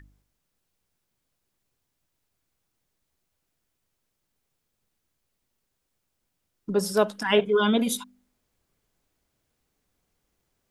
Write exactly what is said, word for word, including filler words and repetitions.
بالظبط عادي، واعملي صح.